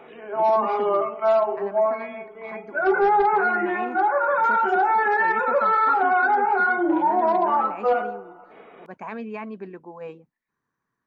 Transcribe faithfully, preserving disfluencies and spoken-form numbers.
المشاهير. انا مثلا حد قريب بتعامل معاه شايفه شخصيه كويسه، فاعتقد ان انا من النوع العشري وبتعامل يعني باللي جوايا.